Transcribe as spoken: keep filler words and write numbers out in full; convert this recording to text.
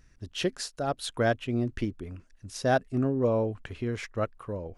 The chicks stopped scratching and peeping, and sat in a row to hear Strut crow.